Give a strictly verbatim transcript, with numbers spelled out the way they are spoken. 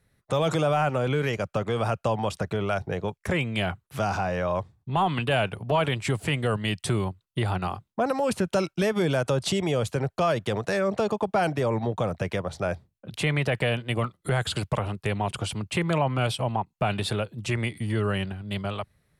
Tuolla on kyllä vähän noi lyriikat, on kyllä vähän tommoista kyllä. Niinku, Kringeä. Vähän joo. Mom, dad, why didn't you finger me too? Ihanaa. Mä en muista, että levyillä ja toi Jimmy olisi tehnyt kaikkea, mutta ei on toi koko bändi ollut mukana tekemässä näin. Jimmy tekee niin kuin yhdeksänkymmentä prosenttia matskossa, mutta Jimmyllä on myös oma bändi sillä Jimmy Urine nimellä.